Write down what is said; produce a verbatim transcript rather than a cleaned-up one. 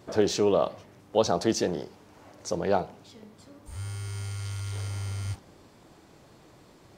退休了，我想推荐你，怎么样？